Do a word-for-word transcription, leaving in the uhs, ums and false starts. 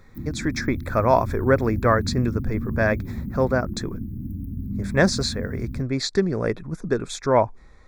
its retreat cut off, it readily darts into the paper bag held out to it. If necessary, it can be stimulated with a bit of straw.